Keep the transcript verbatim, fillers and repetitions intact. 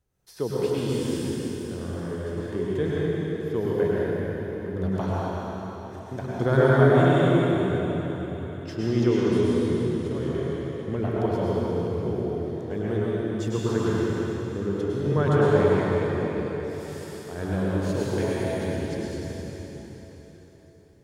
So peace. So good. So bad. 나빠. 나쁘다는 말이 중의적으로 정말 나빠서 아니면 지독하게 너를 정말 좋아해. I love you so bad.